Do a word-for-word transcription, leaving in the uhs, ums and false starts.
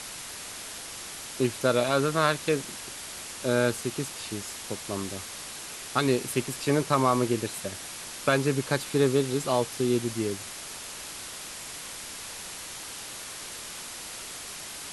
İftara. E, Zaten herkes e, sekiz kişiyiz toplamda. Hani sekiz kişinin tamamı gelirse. Bence birkaç bire veririz. Altı yedi diyelim.